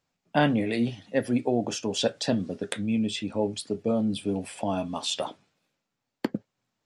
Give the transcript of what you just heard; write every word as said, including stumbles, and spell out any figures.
Annually, every August or September, the community holds the Burnsville Fire Muster.